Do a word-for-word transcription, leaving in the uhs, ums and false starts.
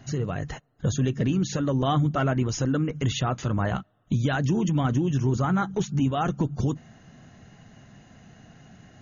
से रिवायत है, रसूल करीम सल्लल्लाहु तआला अलैहि वसल्लम ने इरशाद फरमाया, याजूज माजूज रोजाना उस दीवार को खोद